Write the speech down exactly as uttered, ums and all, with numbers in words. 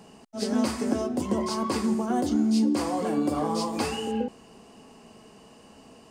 Girl, girl, you know I've been watching you all night long.